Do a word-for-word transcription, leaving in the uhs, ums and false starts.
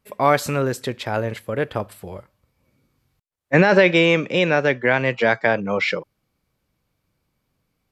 if Arsenal is to challenge for the top four. Another game, another Granit Xhaka no-show.